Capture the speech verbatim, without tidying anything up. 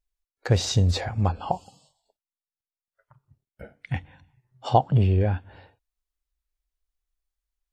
個現場文學。學語啊，